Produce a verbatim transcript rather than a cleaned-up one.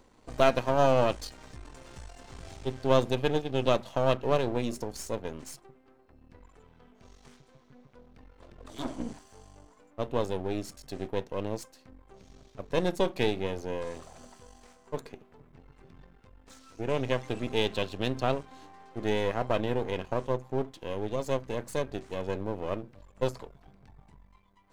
that hot. It was definitely not that hot. What a waste of sevens. That was a waste, to be quite honest. But then it's okay, guys. Uh, okay. We don't have to be uh, judgmental to the habanero and hot hot food. Uh, we just have to accept it, guys, and move on. Let's go.